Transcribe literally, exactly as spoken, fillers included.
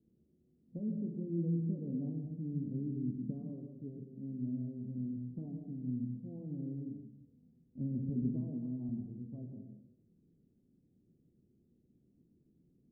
Basically, they put a nineteen eighties shower kit in there, and it was cracking in the corners, and it was all round. It was like a